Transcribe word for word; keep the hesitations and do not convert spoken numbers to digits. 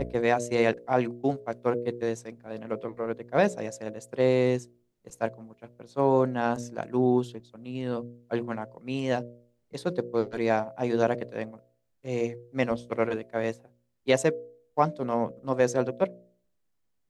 que veas si hay al- algún factor que te desencadene los dolores de cabeza, ya sea el estrés, estar con muchas personas, la luz, el sonido, alguna comida. Eso te podría ayudar a que te den eh, menos dolores de cabeza. ¿Y hace cuánto no, no ves al doctor?